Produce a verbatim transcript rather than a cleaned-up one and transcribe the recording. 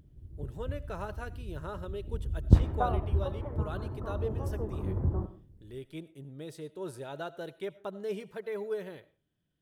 उन्होंने कहा था कि यहाँ हमें कुछ अच्छी क्वालिटी वाली पुरानी किताबें मिल सकती हैं, लेकिन इनमें से तो ज़्यादातर के पन्ने ही फटे हुए हैं।